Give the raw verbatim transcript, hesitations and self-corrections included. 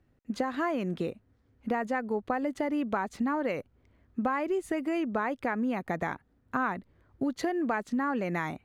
ᱡᱟᱦᱟᱸᱭᱮᱱ ᱜᱮ, ᱨᱟᱡᱟᱜᱳᱯᱟᱞᱟᱪᱟᱨᱤ ᱵᱟᱪᱷᱱᱟᱣ ᱨᱮ ᱵᱟᱹᱭᱨᱤ ᱥᱟᱹᱜᱟᱹᱭ ᱵᱟᱭ ᱠᱟᱹᱢᱤ ᱟᱠᱟᱫᱟ ᱟᱨ ᱩᱪᱷᱟᱹᱱ ᱵᱟᱪᱷᱱᱟᱣ ᱞᱮᱱᱟᱭ ᱾